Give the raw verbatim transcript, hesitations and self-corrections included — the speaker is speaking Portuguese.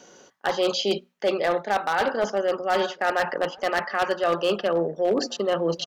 A gente tem, é um trabalho que nós fazemos lá, a gente fica na, vai ficar na casa de alguém que é o host, né, host